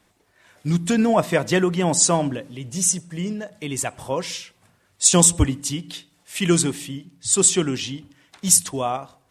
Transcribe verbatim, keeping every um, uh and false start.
Nous tenons à faire dialoguer ensemble les disciplines et les approches, sciences politiques, philosophie, sociologie, histoire,